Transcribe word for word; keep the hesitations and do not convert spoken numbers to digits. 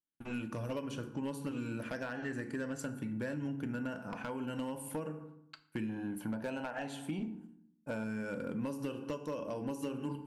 الكهرباء مش هتكون واصلة لحاجة عالية زي كده مثلا في جبال، ممكن ان انا احاول ان انا اوفر في ال- في المكان اللي انا عايش فيه آه، مصدر طاقة او مصدر نور